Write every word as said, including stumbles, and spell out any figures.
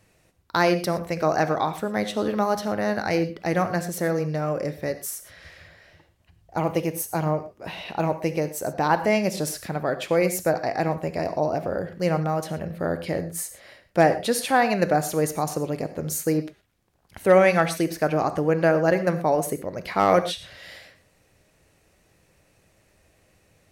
I don't think I'll ever offer my children melatonin. I, I don't necessarily know if it's, I don't think it's, I don't, I don't think it's a bad thing. It's just kind of our choice, but I, I don't think I'll ever lean on melatonin for our kids, but just trying in the best ways possible to get them sleep, throwing our sleep schedule out the window, letting them fall asleep on the couch.